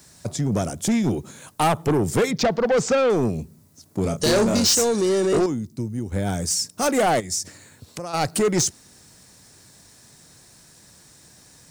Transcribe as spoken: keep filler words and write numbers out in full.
Baratinho, aproveite a promoção. Por até o bichão mesmo, hein? oito mil reais. Aliás, para aqueles